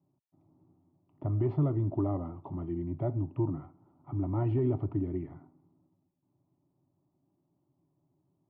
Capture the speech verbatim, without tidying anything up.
També se la vinculava, com a divinitat nocturna, amb la màgia i la fetilleria.